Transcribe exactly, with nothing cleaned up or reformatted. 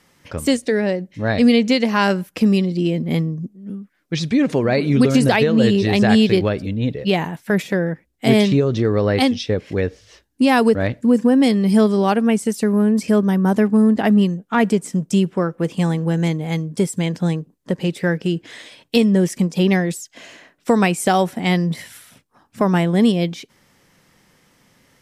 sisterhood. Right. I mean, I did have community and, and which is beautiful, right? You learn the village need, is I actually needed, what you needed. Yeah, for sure. Which and, healed your relationship and, with yeah, with right? with women. Healed a lot of my sister wounds. Healed my mother wound. I mean, I did some deep work with healing women and dismantling the patriarchy in those containers for myself and f- for my lineage.